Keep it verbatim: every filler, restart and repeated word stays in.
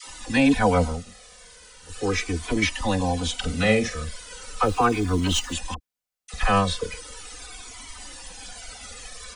Maid, however, before she had finished telling all this to the Major, by finding her mistress behind the passage.